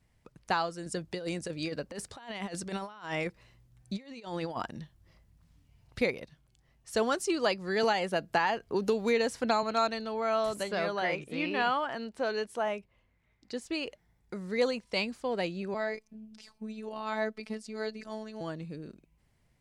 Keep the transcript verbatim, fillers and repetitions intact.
thousands of billions of years that this planet has been alive, you're the only one. Period. So once you like realize that that the weirdest phenomenon in the world, then so you're like, crazy. You know, and so it's like, just be really thankful that you are who you are because you are the only one who